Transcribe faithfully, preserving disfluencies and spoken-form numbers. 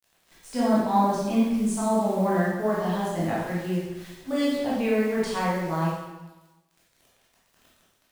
Still an almost inconsolable mourner for the husband of her youth, lived a very retired life.